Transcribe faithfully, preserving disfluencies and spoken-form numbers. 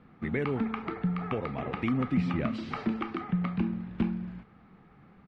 Primero, por Martín Noticias.